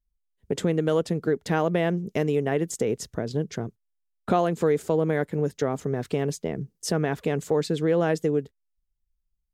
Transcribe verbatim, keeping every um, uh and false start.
between the militant group Taliban and the United States, President Trump, calling for a full American withdrawal from Afghanistan. Some Afghan forces realized they would